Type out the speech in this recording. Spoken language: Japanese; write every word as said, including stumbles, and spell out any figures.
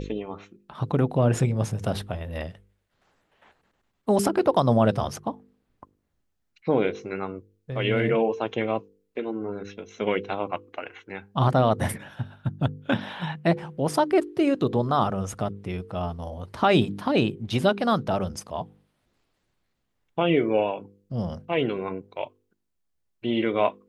すぎますね。迫力ありすぎますね。確かにね。お酒とか飲まれたんですか？そうですね。なんかいろいえー、ろお酒があって飲んだんですけど、すごい高かったですね。あ、高かったです。え、お酒って言うとどんなあるんですかっていうか、あの、タイ、タイ、地酒なんてあるんですか？タイは、うん。タイのなんかビールが